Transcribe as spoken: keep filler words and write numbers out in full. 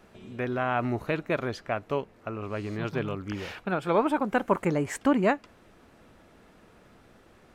de la mujer que rescató a los balleneros del olvido. Bueno, se lo vamos a contar porque la historia